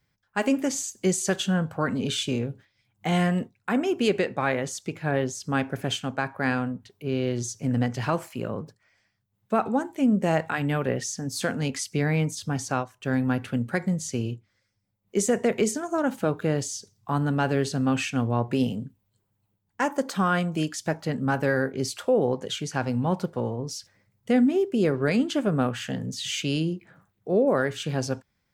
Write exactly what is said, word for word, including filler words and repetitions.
I think this is such an important issue. And I may be a bit biased because my professional background is in the mental health field. But one thing that I noticed and certainly experienced myself during my twin pregnancy is that there isn't a lot of focus on the mother's emotional well-being. At the time the expectant mother is told that she's having multiples, there may be a range of emotions she, or if she has a